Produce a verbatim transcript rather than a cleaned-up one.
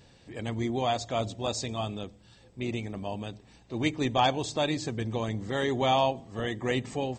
And we will ask God's blessing on the meeting in a moment. The weekly Bible studies have been going very well, very grateful